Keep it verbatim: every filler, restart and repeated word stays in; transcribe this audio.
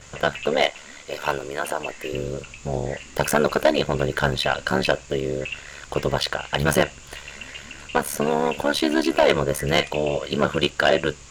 また含め、えー、ファンの皆様っていう、もう、たくさんの方に本当に感謝、感謝という言葉しかありません。まあ、その、今シーズン自体もですね、こう、今振り返る